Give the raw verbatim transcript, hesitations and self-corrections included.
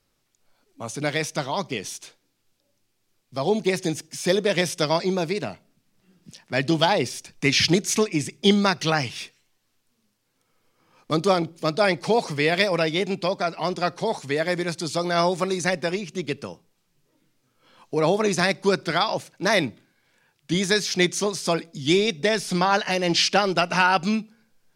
Was du in ein Restaurant gehst. Warum gehst du ins selbe Restaurant immer wieder? Weil du weißt, das Schnitzel ist immer gleich. Wenn du, ein, wenn du ein Koch wäre oder jeden Tag ein anderer Koch wäre, würdest du sagen, na, hoffentlich ist heute der Richtige da. Oder hoffentlich ist er heute gut drauf. Nein, dieses Schnitzel soll jedes Mal einen Standard haben,